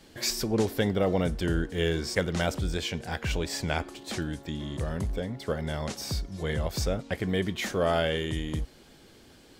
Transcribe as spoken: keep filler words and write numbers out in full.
Next little thing that I want to do is get the mouse position actually snapped to the phone thing. So right now it's way offset. I could maybe try